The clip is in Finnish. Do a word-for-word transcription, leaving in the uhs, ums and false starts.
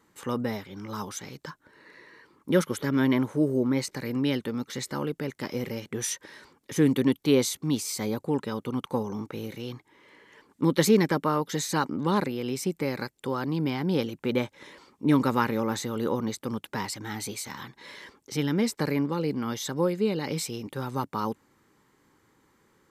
Flaubertin lauseita. Joskus tämmöinen huhu mestarin mieltymyksestä oli pelkkä erehdys, syntynyt ties missä ja kulkeutunut koulun piiriin. Mutta siinä tapauksessa varjeli siteerattua nimeä mielipide, jonka varjolla se oli onnistunut pääsemään sisään. Sillä mestarin valinnoissa voi vielä esiintyä vapautta.